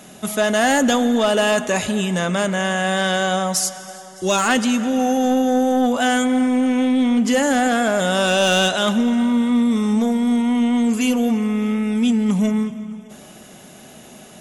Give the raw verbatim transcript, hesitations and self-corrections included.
فنادوا ولا تحين مناص وعجبوا أن جاءهم